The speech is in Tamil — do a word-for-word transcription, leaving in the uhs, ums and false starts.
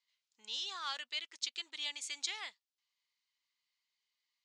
நீ ஆறு பேருக்கு சிக்கன் பிரியாணி செஞ்ச?